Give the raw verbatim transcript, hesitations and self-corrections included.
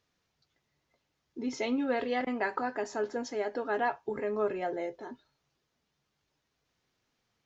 Diseinu berriaren gakoak azaltzen saiatu gara hurrengo orrialdeetan.